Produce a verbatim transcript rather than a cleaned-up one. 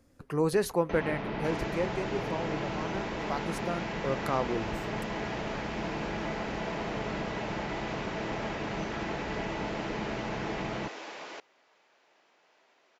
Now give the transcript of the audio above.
The closest competent health care can be found in Amman, Pakistan or Kabul.